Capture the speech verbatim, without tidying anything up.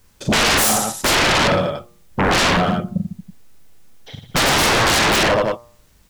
เอ่อ